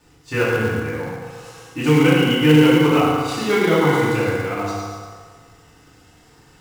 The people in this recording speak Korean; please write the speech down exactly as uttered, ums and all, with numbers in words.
제안했는데요. 이 정도면 이변력보다 실력이라고 할 수 있지 않을까.